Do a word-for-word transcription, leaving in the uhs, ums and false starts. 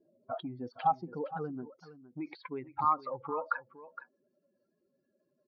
uses classical elements mixed with parts of rock.